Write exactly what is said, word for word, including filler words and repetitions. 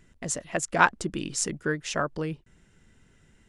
As it has got to be, said Griggs sharply.